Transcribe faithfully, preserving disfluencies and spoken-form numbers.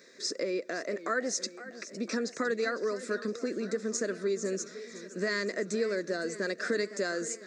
A, uh, an artist becomes part of the art world for a completely different set of reasons than a dealer does, than a critic does.